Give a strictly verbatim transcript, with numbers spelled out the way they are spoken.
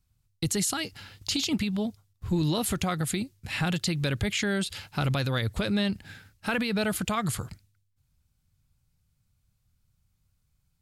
It's a site teaching people who love photography how to take better pictures, how to buy the right equipment, how to be a better photographer.